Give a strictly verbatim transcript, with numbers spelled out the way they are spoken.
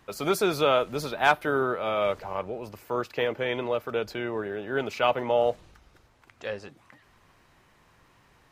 So this is uh, this is after uh, God. What was the first campaign in Left four Dead two where you're you're in the shopping mall? Is it?